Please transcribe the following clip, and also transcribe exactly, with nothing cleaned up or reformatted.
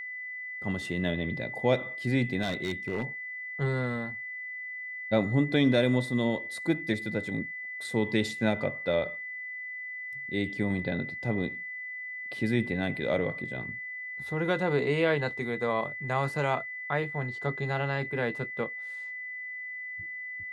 かもしれないよねみたいな、怖気づいてない影響。うん。だから本当に誰もその作ってる人たちも想定してなかった影響みたいなのって多分気づいてないけどあるわけじゃん。それが多分 エーアイ になってくると、なおさら iPhone に比較にならないくらいちょっと